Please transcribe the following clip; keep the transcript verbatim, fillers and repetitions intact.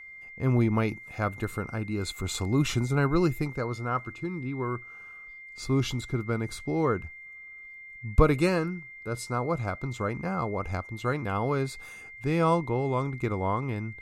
and we might have different ideas for solutions. And I really think that was an opportunity where solutions could have been explored. But again, that's not what happens right now. What happens right now is they all go along to get along, and